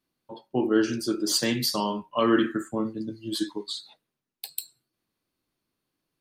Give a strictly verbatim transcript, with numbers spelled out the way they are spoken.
multiple versions of the same song already performed in the musicals.